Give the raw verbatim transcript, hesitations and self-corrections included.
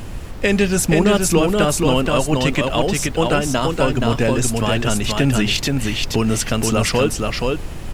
Ende des Monats läuft das neun Euro Ticket aus und ein Nachfolgemodell ist weiter nicht in Sicht. Bundeskanzler Scholz